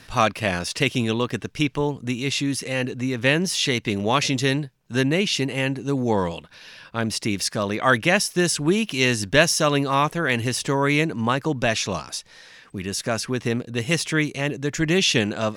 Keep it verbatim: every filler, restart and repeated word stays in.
podcast, taking a look at the people, the issues, and the events shaping Washington, the nation, and the world. I'm Steve Scully. Our guest this week is best-selling author and historian Michael Beschloss. We discuss with him the history and the tradition of